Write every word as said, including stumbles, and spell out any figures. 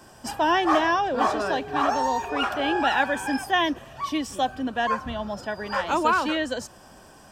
It's fine now. It was just like kind of a little freak thing, but ever since then, she's slept in the bed with me almost every night. Oh, so wow. She is a